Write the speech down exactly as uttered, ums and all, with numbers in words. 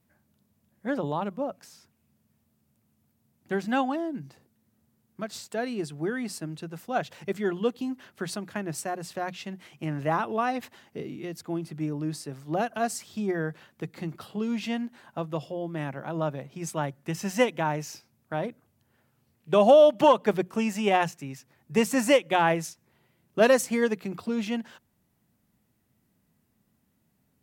There's a lot of books. There's no end. Much study is wearisome to the flesh. If you're looking for some kind of satisfaction in that life, it's going to be elusive. Let us hear the conclusion of the whole matter. I love it. He's like, this is it, guys, right? The whole book of Ecclesiastes. This is it, guys. Let us hear the conclusion